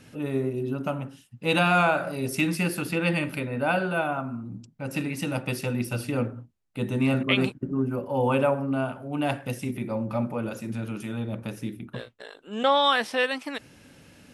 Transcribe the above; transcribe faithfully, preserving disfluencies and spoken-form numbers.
Eh, yo también. Era eh, ciencias sociales en general, la, mm, casi le dice la especialización que tenía el En, colegio tuyo, o era una, una específica, un campo de las ciencias sociales en específico. no, ese era en general.